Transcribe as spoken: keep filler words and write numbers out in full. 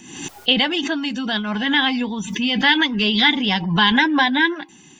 Erabiltzen ditudan ordenagailu guztietan gehigarriak banan-banan